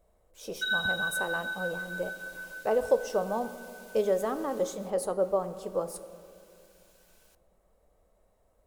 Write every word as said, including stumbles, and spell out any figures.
شش ماه مثلا آینده. ولی خب شما اجازه هم نداشتین حساب بانکی باز